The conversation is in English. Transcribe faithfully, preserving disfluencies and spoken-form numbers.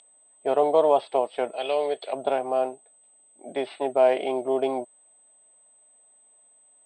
Yorongor was tortured along with Abdurrahman Dushnibay, including